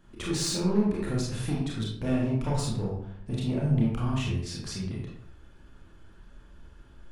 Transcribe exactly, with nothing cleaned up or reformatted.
It was solely because the feat was barely possible that he only partially succeeded.